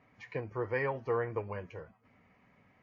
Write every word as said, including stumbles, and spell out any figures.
which can prevail during the winter.